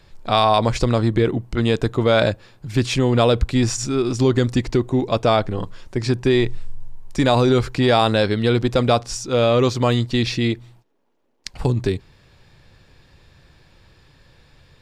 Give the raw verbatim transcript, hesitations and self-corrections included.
a máš tam na výběr úplně takové většinou nálepky s, s logem TikToku a tak, no. Takže ty, ty náhledovky, já nevím, měli by tam dát uh, rozmanitější fonty.